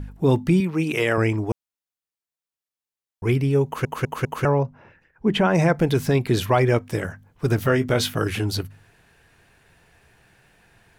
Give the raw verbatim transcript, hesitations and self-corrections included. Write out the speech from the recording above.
will be re-airing Radio Carol, which I happen to think is right up there with the very best versions of